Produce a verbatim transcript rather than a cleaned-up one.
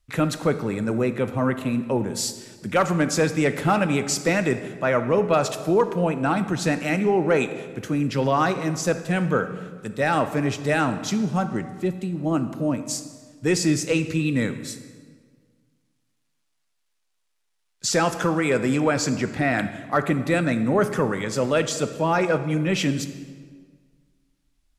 comes quickly in the wake of Hurricane Otis. The government says the economy expanded by a robust four point nine percent annual rate between July and September. The Dow finished down two hundred fifty-one points. This is A P News. South Korea, the U S, and Japan are condemning North Korea's alleged supply of munitions